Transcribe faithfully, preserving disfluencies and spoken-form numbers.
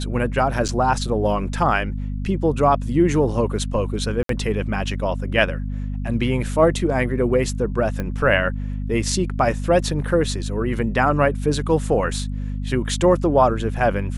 fact, when a drought has lasted a long time, people drop the usual hocus-pocus of imitative magic altogether, and being far too angry to waste their breath in prayer, they seek by threats and curses, or even downright physical force, to extort the waters of heaven